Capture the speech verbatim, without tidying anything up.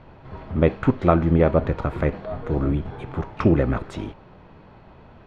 mais toute la lumière doit être faite pour lui et pour tous les martyrs.